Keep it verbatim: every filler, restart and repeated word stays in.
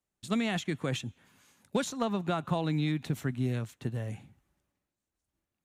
Let me ask you a question. What's the love of God calling you to forgive today?